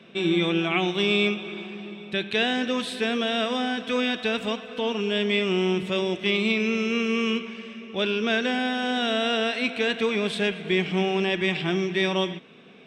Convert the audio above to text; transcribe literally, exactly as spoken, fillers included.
العظيم تكاد السماوات يتفطرن من فوقهن والملائكة يسبحون بحمد ربهم